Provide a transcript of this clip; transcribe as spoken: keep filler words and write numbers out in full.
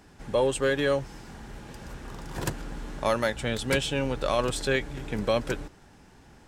Bose radio, automatic transmission with the auto stick. You can bump it